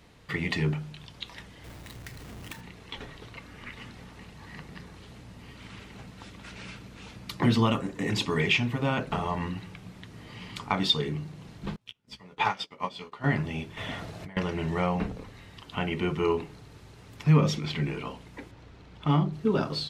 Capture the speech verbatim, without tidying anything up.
for YouTube. There's a lot of inspiration for that. Um, obviously, it's from the past, but also currently, Marilyn Monroe, Honey Boo Boo. Who else, Mister Noodle? Huh? Who else?